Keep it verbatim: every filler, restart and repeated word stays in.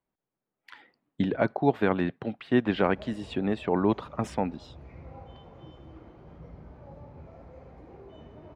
Il accourt vers les pompiers déjà réquisitionnés sur l'autre incendie.